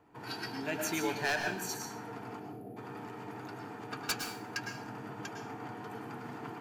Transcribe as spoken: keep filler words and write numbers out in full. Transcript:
Let's see what happens.